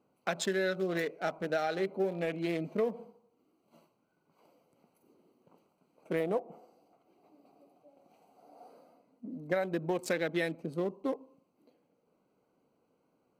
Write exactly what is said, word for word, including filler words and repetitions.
acceleratore a pedale con rientro, freno, grande borsa capiente sotto,